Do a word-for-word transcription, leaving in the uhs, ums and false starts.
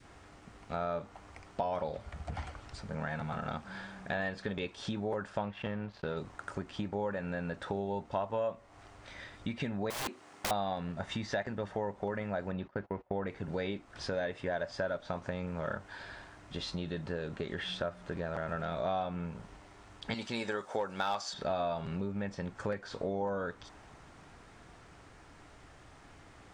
uh, bottle, something random, I don't know. And then it's going to be a keyboard function, so click keyboard and then the tool will pop up. You can wait um, a few seconds before recording, like when you click record it could wait, so that if you had to set up something or just needed to get your stuff together, I don't know. Um, and you can either record mouse um, movements and clicks or